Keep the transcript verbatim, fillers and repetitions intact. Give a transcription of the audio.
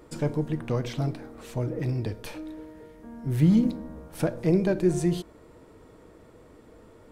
Republik Deutschland vollendet. Wie veränderte sich